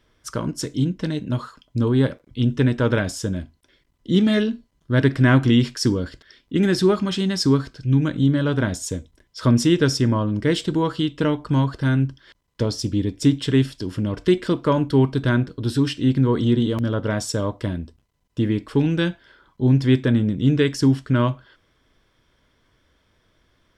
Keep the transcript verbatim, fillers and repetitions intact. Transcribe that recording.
das ganze Internet nach neuen Internetadressen. E-Mail werden genau gleich gesucht. Irgendeine Suchmaschine sucht nur E-Mail-Adressen. Es kann sein, dass Sie mal einen Gästebucheintrag gemacht haben, dass Sie bei einer Zeitschrift auf einen Artikel geantwortet haben oder sonst irgendwo Ihre E-Mail-Adresse angegeben. Die wird gefunden und wird dann in den Index aufgenommen.